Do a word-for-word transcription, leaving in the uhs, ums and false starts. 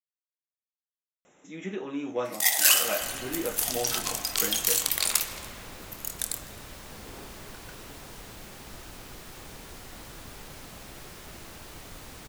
Usually only one or two, like really a small group of friends that